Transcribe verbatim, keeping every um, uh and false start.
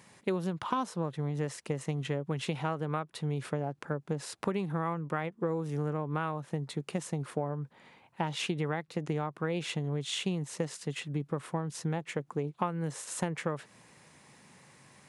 It was impossible to resist kissing Jip when she held him up to me for that purpose, putting her own bright, rosy little mouth into kissing form, as she directed the operation, which she insisted should be performed symmetrically on the center of